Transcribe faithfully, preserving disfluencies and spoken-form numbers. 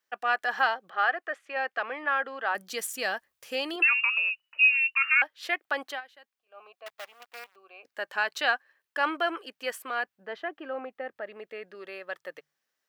जलप्रपातः भारतस्य तमिळुनाडुराज्यस्य थेनी षट्पञ्चाशत् किलोमीटर् परिमिते दूरे तथा च कम्बम् इत्यस्मात् दश किलोमीटर् परिमिते दूरे वर्तते।